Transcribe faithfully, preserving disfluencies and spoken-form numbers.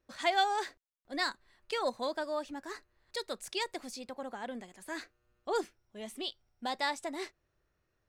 おはよう。なあ、今日放課後暇か？ちょっと付き合ってほしいところがあるんだけどさ。おう、おやすみ。また明日な。